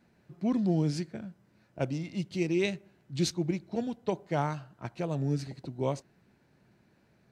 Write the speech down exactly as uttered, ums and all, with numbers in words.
por música, sabe? E querer descobrir como tocar aquela música que tu gosta.